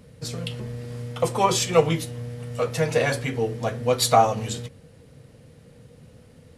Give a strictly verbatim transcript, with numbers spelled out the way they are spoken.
Of course, you know, we tend to ask people, like, what style of music